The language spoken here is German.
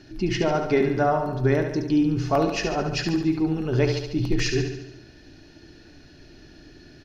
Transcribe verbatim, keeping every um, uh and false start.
politische Agenda und Werte gegen falsche Anschuldigungen rechtliche Schritte